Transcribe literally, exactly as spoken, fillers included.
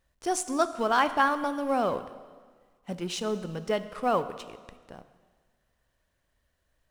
Just look what I found on the road. And he showed them a dead crow which he had picked up.